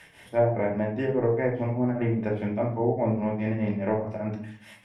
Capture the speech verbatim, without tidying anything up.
O sea, realmente yo creo que eso no es una limitación tampoco cuando uno tiene dinero bastante.